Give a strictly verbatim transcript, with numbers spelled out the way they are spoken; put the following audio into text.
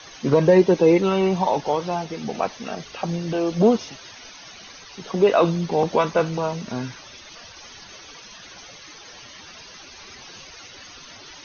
Gần đây tôi thấy họ có ra cái bộ mắt là Thunderbolts, không biết ông có quan tâm không? À.